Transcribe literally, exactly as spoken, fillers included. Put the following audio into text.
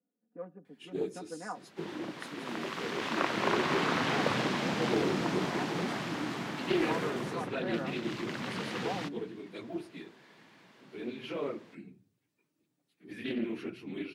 Joseph is really Jesus. something else. Создание городе Магнитогорске принадлежало безвременно ушедшему из